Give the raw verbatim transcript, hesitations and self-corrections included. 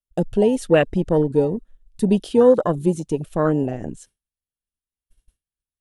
a place where people go to be cured of visiting foreign lands.